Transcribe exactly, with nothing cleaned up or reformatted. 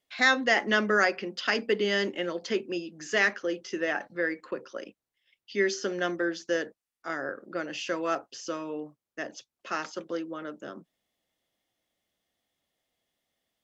have that number, I can type it in and it'll take me exactly to that very quickly. Here's some numbers that are going to show up, so that's possibly one of them.